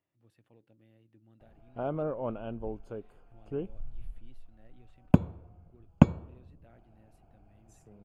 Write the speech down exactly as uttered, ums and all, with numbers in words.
Você falou também aí do mandarim. Hammer on Anvil Take three. Difícil, né? E eu sempre procuro curiosidade, né? Assim também. Sim.